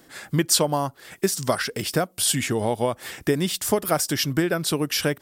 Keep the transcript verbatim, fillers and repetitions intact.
Midsommar ist waschechter Psychohorror, der nicht vor drastischen Bildern zurückschreckt,